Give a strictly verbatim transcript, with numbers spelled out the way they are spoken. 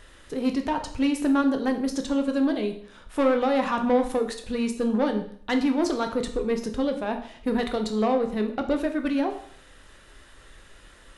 He did that to please the man that lent Mister Tulliver the money, for a lawyer had more folks to please than one, and he wasn't likely to put Mister Tulliver, who had gone to law with him, above everybody else.